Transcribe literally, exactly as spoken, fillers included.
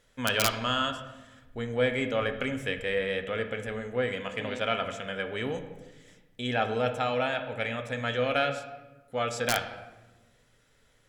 Majora's Mask, Wind Waker y Twilight Princess, que Twilight Princess y Wind Waker imagino que serán las versiones de Wii U. Y la duda está ahora, Ocarina of Time Majora's, ¿cuál será?